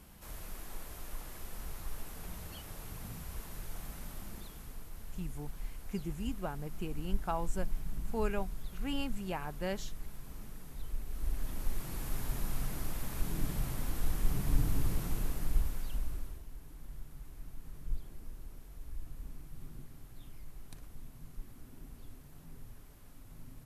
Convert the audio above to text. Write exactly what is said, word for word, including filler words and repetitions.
Que, devido à matéria em causa, foram reenviadas